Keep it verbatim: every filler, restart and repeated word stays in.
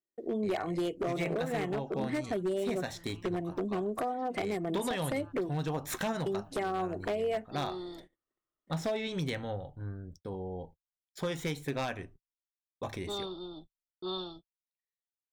dọn dẹp đồ nữa là nó cũng hết thời gian rồi, thì mình cũng không có thể nào mình sắp xếp được cho một cái まあそういう意味でも、うんと、そういう性質があるわけですよ。うんうんうん